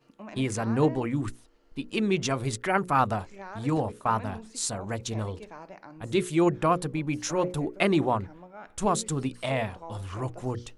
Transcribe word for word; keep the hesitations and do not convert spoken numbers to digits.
He is a noble youth, the image of his grandfather, your father, Sir Reginald. And if your daughter be betrothed to anyone, 'twas to the heir of Rookwood.